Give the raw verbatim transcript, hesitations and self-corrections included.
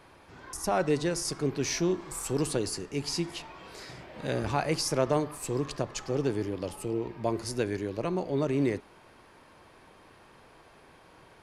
Sadece sıkıntı şu, soru sayısı eksik. Ee, ha ekstradan soru kitapçıkları da veriyorlar, soru bankası da veriyorlar ama onlar yine